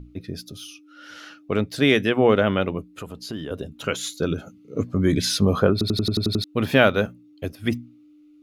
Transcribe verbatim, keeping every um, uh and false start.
i Kristus. Och den tredje var ju det här med då profetia, det är en tröst eller uppbyggelse som är själv. Och det fjärde, ett vitt